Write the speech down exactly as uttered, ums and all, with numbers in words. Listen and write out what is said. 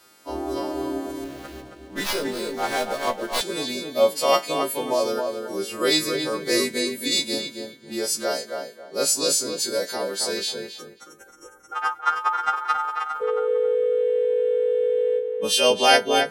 Recently, I had the opportunity of talking with a mother who is raising her baby vegan via Skype. Let's listen to that conversation. Michelle Black Black.